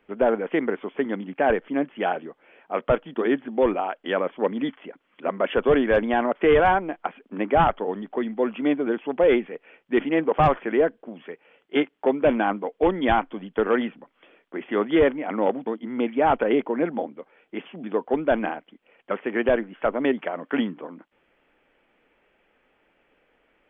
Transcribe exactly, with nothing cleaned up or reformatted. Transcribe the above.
da dare da sempre sostegno militare e finanziario al partito Hezbollah e alla sua milizia. L'ambasciatore iraniano a Teheran ha negato ogni coinvolgimento del suo paese, definendo false le accuse e condannando ogni atto di terrorismo. Questi odierni hanno avuto immediata eco nel mondo e subito condannati dal segretario di Stato americano Clinton.